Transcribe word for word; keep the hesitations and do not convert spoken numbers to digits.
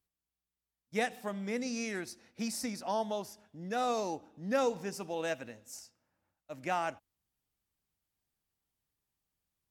Yet for many years, he sees almost no, no visible evidence of God.